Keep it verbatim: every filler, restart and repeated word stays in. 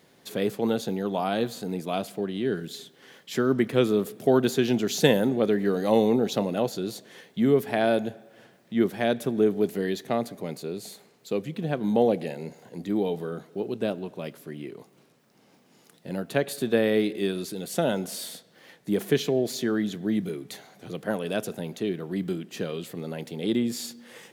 faithfulness in your lives in these last forty years. Sure, because of poor decisions or sin, whether your own or someone else's, you have had you have had to live with various consequences. So if you could have a mulligan and do over, what would that look like for you? And our text today is, in a sense, the official series reboot, because apparently that's a thing too, to reboot shows from the nineteen eighties.